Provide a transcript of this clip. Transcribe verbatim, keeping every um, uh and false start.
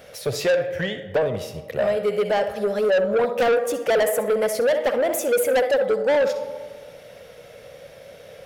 social, puis dans l'hémicycle. Oui, des débats a priori moins chaotiques à l'Assemblée nationale, car même si les sénateurs de gauche